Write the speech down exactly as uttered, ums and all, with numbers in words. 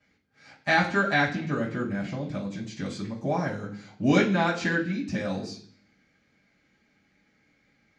After Acting Director of National Intelligence Joseph Maguire would not share details